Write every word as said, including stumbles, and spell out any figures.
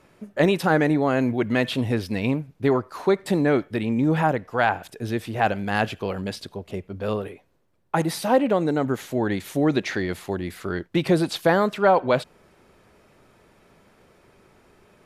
anytime anyone would mention his name, they were quick to note that he knew how to graft as if he had a magical or mystical capability. I decided on the number forty for the tree of forty fruit because it's found throughout West